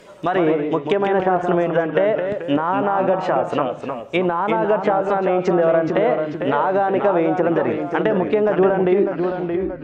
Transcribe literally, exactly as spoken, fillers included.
మరి ముఖ్యమైన శాసనం ఏంటంటే నానాగఢ్ శాసనం. ఈ నానాగఢ్ శాసనాన్ని వేయించింది ఎవరంటే నాగానిక వేయించడం జరిగింది. అంటే ముఖ్యంగా చూడండి